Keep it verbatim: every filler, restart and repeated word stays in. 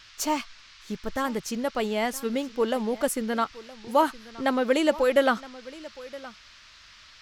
ச்சே, இப்பதான் அந்த சின்ன பையன் ஸ்விம்மிங் பூல்ல மூக்க சிந்துனான். வா நம்ம வெளியில போயிடலாம்.